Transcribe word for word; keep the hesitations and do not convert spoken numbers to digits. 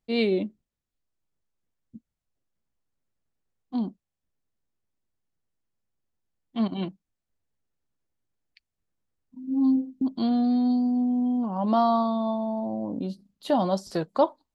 이, 응, 응, 응. 음, 음, 아마 있지 않았을까?